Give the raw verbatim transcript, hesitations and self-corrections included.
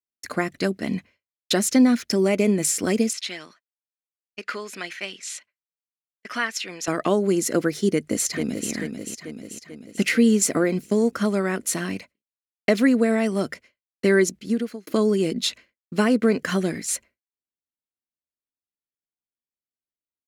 It's cracked open, just enough to let in the slightest chill. It cools my face. The classrooms are always overheated this time of year. The trees are in full color outside. Everywhere I look, there is beautiful foliage, vibrant colors.